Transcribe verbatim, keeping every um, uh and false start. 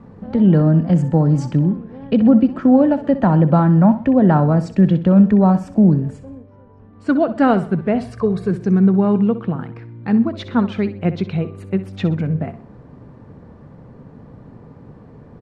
to learn as boys do, it would be cruel of the Taliban not to allow us to return to our schools. So what does the best school system in the world look like? And which country educates its children best?